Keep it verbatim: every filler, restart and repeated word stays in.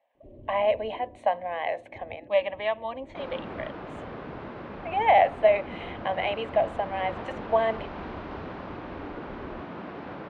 I we had Sunrise come in. We're going to be our morning T V friends. Yeah, so um, Amy's got Sunrise, just one